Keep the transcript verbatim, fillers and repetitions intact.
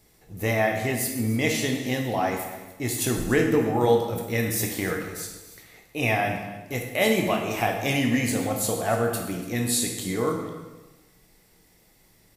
that his mission in life is to rid the world of insecurities. And if anybody had any reason whatsoever to be insecure,